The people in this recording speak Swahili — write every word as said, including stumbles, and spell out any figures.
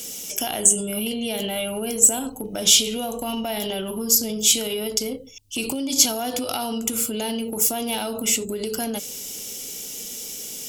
Katika azimio hili yanayoweza kubashiriwa kwamba yanaruhusu nchi yoyote, kikundi cha watu au mtu fulani kufanya au kushughulika na